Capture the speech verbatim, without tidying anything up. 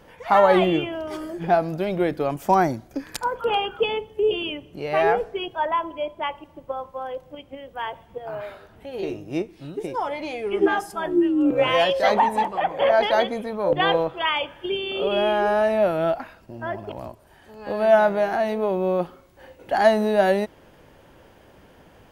How, How are you? you? I'm doing great too. I'm fine. Okay, K P. Yeah. Can you sing Olamide Saki to Bobo Fuji version? Hey, hey. It's hey. not already a It's not possible, right? Yeah, Shaki to Bobo. That's right, please. Oh, yeah, yeah. Okay. Wow. Oh,